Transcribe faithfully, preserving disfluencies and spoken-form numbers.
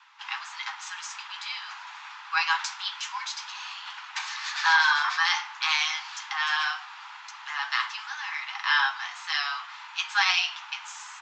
I was in an episode of Scooby-Doo where I got to meet George Takei, um, and um, uh, Matthew Lillard. Um, so it's like, it's